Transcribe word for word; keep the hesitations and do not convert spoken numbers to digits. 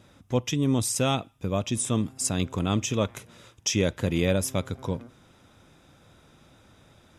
Počinjemo sa pevačicom Sanjko Namčilak, čija karijera svakako